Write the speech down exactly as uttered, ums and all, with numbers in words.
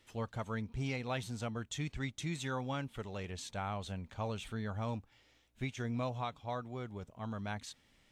Floor covering P A license number two three two zero one for the latest styles and colors for your home. Featuring Mohawk hardwood with Armor Max